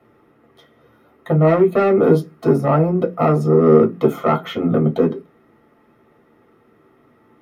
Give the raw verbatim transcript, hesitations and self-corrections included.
CanaryCam is designed as a diffraction limited.